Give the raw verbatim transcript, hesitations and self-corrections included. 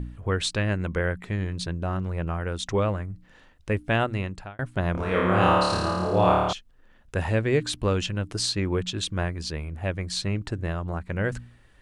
where stand the barracoons and Don Leonardo's dwelling, they found the entire family aroused and on the watch, the heavy explosion of the Sea Witch's magazine having seemed to them like an earthquake.